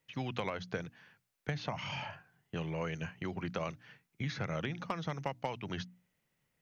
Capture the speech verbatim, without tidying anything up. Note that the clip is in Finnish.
juutalaisten Pesach, jolloin juhlitaan Israelin kansan vapautumista